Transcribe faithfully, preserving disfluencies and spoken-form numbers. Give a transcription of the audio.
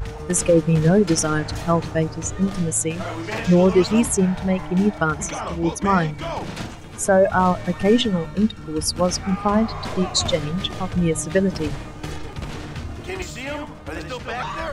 This gave me no desire to cultivate his intimacy, nor did he seem to make any advances towards mine. So our occasional intercourse was confined to the exchange of mere civility. Can you see them? Are they still back there?